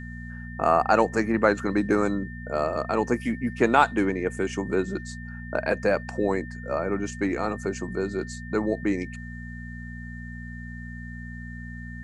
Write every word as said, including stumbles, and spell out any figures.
Uh, I don't think anybody's going to be doing, uh, I don't think you, you cannot do any official visits uh, at that point. Uh, it'll just be unofficial visits. There won't be any